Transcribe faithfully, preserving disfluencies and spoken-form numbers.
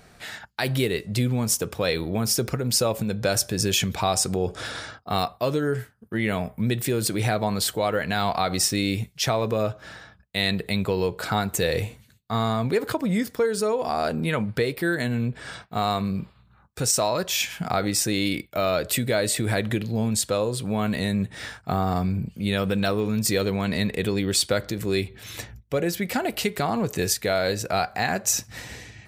I get it. Dude wants to play, wants to put himself in the best position possible. Uh, other, you know, midfielders that we have on the squad right now, obviously Chalobah and N'Golo Kante. Um, we have a couple youth players though, uh, you know, Baker and um, Pasalic, obviously uh, two guys who had good loan spells, one in, um, you know, the Netherlands, the other one in Italy respectively. But as we kind of kick on with this, guys, uh, at